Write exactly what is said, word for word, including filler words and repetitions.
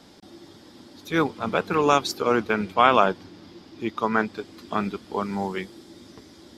"Still a better love story than Twilight," he commented on the porn movie.